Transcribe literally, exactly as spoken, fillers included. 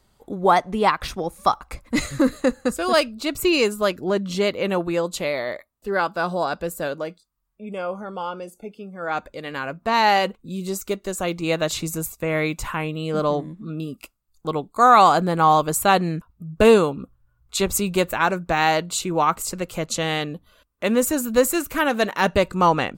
what the actual fuck? So, like, Gypsy is, like, legit in a wheelchair throughout the whole episode. Like, you know, her mom is picking her up in and out of bed. You just get this idea that she's this very tiny little mm-hmm. meek little girl. And then all of a sudden, boom, Gypsy gets out of bed. She walks to the kitchen. And this is this is kind of an epic moment